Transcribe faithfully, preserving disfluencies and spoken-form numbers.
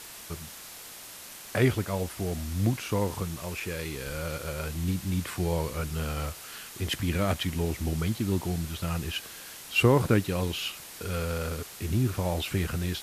uh, eigenlijk al voor moet zorgen als jij uh, uh, niet, niet voor een uh, inspiratieloos momentje wil komen te staan, is zorg dat je als, uh, in ieder geval als veganist,